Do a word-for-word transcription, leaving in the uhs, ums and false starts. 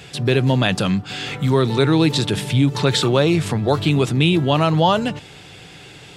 It's a bit of momentum. You are literally just a few clicks away from working with me one-on-one